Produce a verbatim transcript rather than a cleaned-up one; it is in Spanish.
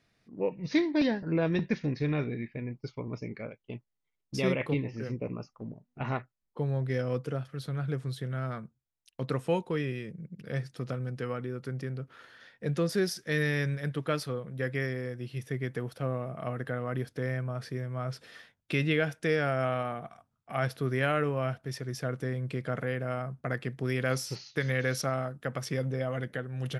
O- sí, vaya, la mente funciona de diferentes formas en cada quien. Y Sí, habrá como quienes se que, sientan más como, ajá, como que a otras personas le funciona otro foco y es totalmente válido, te entiendo. Entonces, en, en tu caso, ya que dijiste que te gustaba abarcar varios temas y demás, ¿qué llegaste a, a estudiar o a especializarte en qué carrera para que pudieras tener pues esa capacidad de abarcar muchas